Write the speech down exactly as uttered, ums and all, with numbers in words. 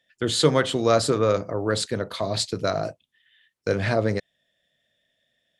there's so much less of a, a risk and a cost to that than having